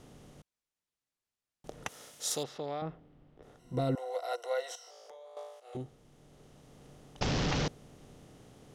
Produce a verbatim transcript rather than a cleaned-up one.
sosoa balu adua'i